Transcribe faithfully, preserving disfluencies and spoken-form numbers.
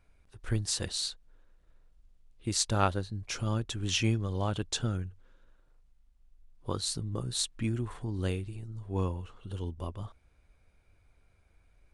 The princess. He started and tried to resume a lighter tone. Was the most beautiful lady in the world, little Baba.